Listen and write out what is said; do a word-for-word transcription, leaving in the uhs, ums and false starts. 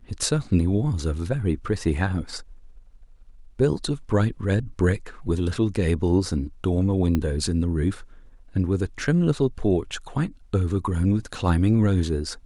It certainly was a very pretty house. Built of bright red brick with little gables and dormer windows in the roof, and with a trim little porch quite overgrown with climbing roses.